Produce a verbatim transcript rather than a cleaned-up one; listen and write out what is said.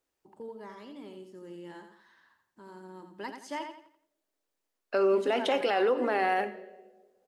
Cô gái này rồi uh, Blackjack. Ừ, Blackjack là lúc mà